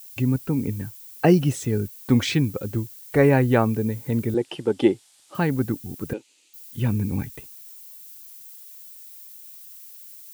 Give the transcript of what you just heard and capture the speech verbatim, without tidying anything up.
ꯒꯤ ꯃꯇꯨꯡ ꯏꯟꯅ ꯑꯩꯒꯤ ꯁꯦꯜ ꯇꯨꯡꯁꯤꯟꯕ ꯑꯗꯨ ꯀꯌꯥ ꯌꯥꯝꯗꯅ ꯍꯦꯟꯒꯠꯂꯛꯈꯤꯕꯒꯦ ꯍꯥꯏꯕꯗꯨ ꯎꯕꯗ ꯌꯥꯝꯅ ꯅꯨꯡꯉꯥꯏꯇꯦ꯫